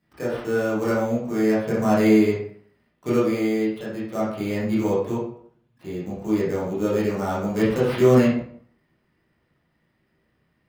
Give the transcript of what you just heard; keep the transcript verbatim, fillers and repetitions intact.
podcast voleva comunque affermare quello che ci ha detto anche Andy Cotto, che, con cui abbiamo potuto avere una conversazione,